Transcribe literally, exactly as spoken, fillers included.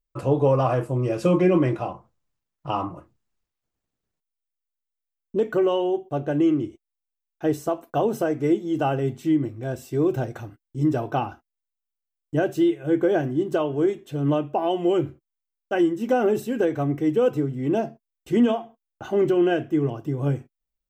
禱告啦，係奉耶穌基督名求，阿門。Niccolo Paganini 係十九世紀意大利著名嘅小提琴演奏家。有一次佢舉行演奏會，場內爆滿，突然之間佢小提琴其中一條弦呢斷咗，空中呢掉來掉去，